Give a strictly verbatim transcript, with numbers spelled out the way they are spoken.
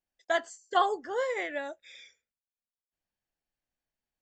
That's so good.